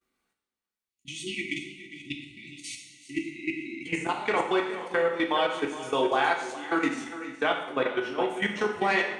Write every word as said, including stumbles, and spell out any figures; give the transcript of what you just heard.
He's not going to play terribly much. This is the last year. He's definitely, like, there's no future plan.